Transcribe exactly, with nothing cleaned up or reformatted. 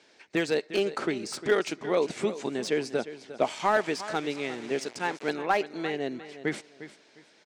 There's an increase, spiritual growth, fruitfulness. There's the, the harvest coming in. There's a time for enlightenment and ref